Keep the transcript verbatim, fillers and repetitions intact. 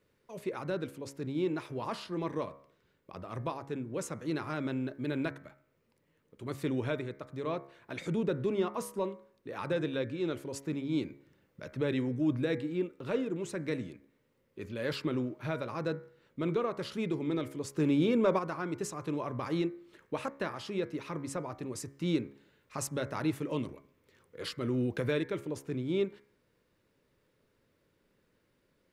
في أعداد الفلسطينيين نحو عشر مرات بعد أربعة وسبعين عاما من النكبة. وتمثل هذه التقديرات الحدود الدنيا أصلا لأعداد اللاجئين الفلسطينيين باعتبار وجود لاجئين غير مسجلين، إذ لا يشمل هذا العدد من جرى تشريدهم من الفلسطينيين ما بعد عام تسعة وأربعين وحتى عشية حرب سبعة وستين حسب تعريف الأونروا، ويشمل كذلك الفلسطينيين